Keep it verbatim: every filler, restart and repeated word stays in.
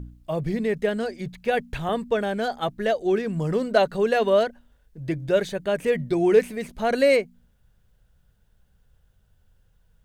अभिनेत्यानं इतक्या ठामपणानं आपल्या ओळी म्हणून दाखवल्यावर दिग्दर्शकाचे डोळेच विस्फारले.